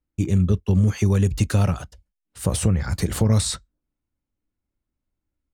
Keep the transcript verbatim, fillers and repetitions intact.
بالطموح والابتكارات، فصنعت الفرص.